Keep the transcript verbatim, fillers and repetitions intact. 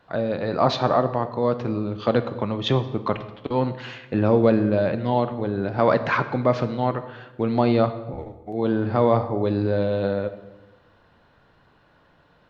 آه، الأشهر أربع قوات الخارقة كنا بنشوفهم في الكرتون، اللي هو ال- النار والهواء، التحكم بقى في النار والمية والهواء وال